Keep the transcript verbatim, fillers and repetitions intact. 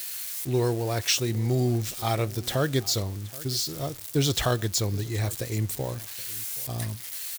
lure will actually move out of the target zone, because uh, there's a target zone that you have to aim for. Um,